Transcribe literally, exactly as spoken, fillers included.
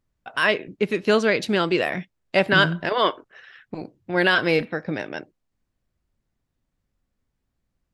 I, if it feels right to me, I'll be there. If not, mm-hmm. I won't. We're not made for commitment.